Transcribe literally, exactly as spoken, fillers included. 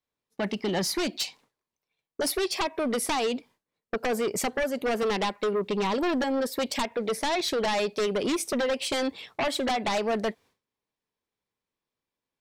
particular switch. The switch had to decide, because it, suppose it was an adaptive routing algorithm, the switch had to decide, should I take the east direction or should I divert the